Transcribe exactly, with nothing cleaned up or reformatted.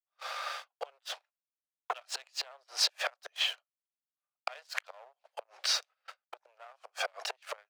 Und nach sechs Jahren sind sie fertig. Eisgrau und mit den Larven fertig, weil